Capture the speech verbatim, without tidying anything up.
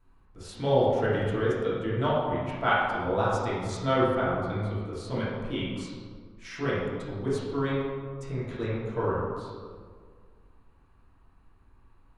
The small tributaries that do not reach back to the lasting snow fountains of the summit peaks shrink to whispering, tinkling currents.